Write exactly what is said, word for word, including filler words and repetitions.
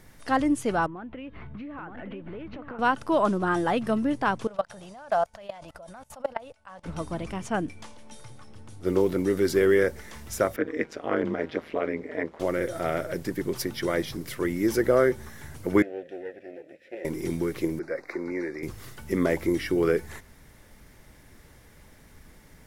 कालीन सेवा मन्त्री जिहाद डिबले चक्रवातको अनुमानलाई गम्भीरतापूर्वक लिन र तयारी गर्न सबैलाई आग्रह गरेका छन्। The Northern Rivers area suffered its own major flooding and quite a, a difficult situation three years ago. We will do everything that we can in working with that community in making sure that